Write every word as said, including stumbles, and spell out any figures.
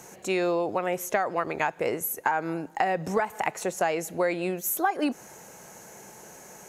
do when I start warming up is um, a breath exercise where you slightly